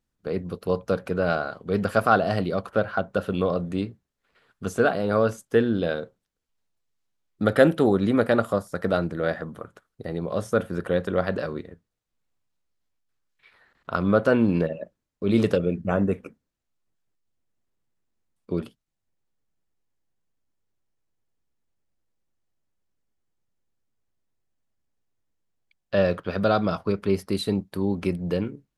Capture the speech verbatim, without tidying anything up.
بقيت بتوتر كده، وبقيت بخاف على اهلي اكتر حتى في النقط دي. بس لا يعني هو ستيل مكانته ليه مكانة خاصة كده عند الواحد برضه، يعني مؤثر في ذكريات الواحد قوي يعني. عامة قولي لي، طب انت عندك؟ قولي. آه كنت بحب العب مع اخويا بلاي ستيشن اتنين جدا.